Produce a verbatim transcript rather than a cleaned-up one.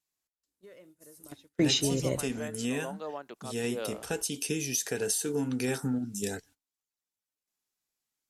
L'activité meunière y a été pratiquée jusqu'à la Seconde Guerre mondiale.